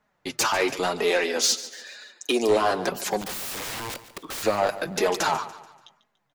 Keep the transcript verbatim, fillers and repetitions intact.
tight land areas inland from the Delta.